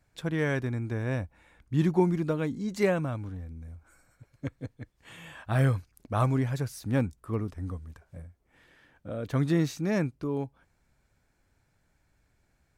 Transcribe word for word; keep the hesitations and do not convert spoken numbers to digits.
처리해야 되는데 미루고 미루다가 이제야 마무리했네요. 아유, 마무리하셨으면 그걸로 된 겁니다. 예. 어, 정지은 씨는 또